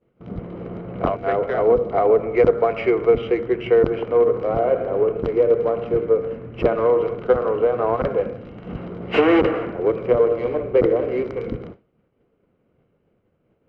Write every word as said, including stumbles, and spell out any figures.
No, no, I, would, I wouldn't get a bunch of uh, Secret Service notified. I wouldn't get a bunch of uh, generals and colonels in on it. And I wouldn't tell a human being. You can